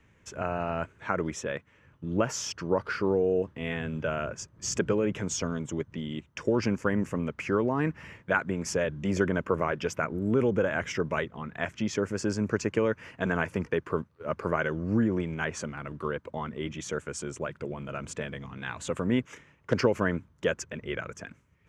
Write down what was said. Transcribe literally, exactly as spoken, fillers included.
uh, how do we say, less structural and uh, stability concerns with the torsion frame from the Pure line. That being said, these are going to provide just that little bit of extra bite on F G surfaces in particular, and then I think they pro uh, provide a really nice amount of grip on A G surfaces like the one that I'm standing on now. So for me, control frame gets an eight out of ten.